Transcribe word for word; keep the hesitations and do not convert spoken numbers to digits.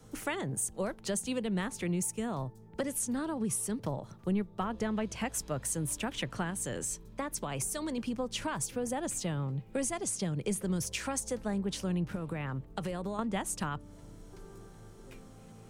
friends, or just even to master a new skill. But it's not always simple when you're bogged down by textbooks and structured classes. That's why so many people trust Rosetta Stone. Rosetta Stone is the most trusted language learning program, available on desktop,